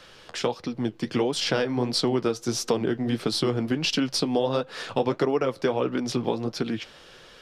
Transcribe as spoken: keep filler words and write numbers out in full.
geschachtelt mit den Glasscheiben und so, dass das dann irgendwie versuchen, windstill zu machen. Aber gerade auf der Halbinsel war es natürlich